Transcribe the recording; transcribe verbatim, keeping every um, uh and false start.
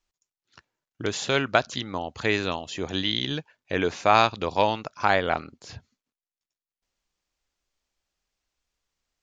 Le seul bâtiment présent sur l'île est le phare de Round Island.